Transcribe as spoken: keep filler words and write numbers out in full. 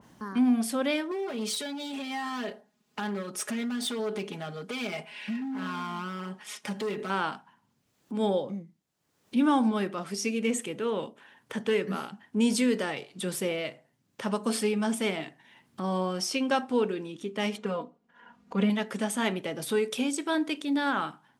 うん、それを一緒に部屋あの使いましょう的なので、うん、あ例えばもう、うん、今思えば不思議ですけど、例えばにじゅう代女性タバコ吸いません、あシンガポールに行きたい人ご連絡くださいみたいな、そういう掲示板的な